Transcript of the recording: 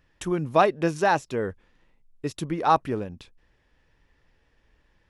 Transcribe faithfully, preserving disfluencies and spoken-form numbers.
To invite disaster is to be opulent.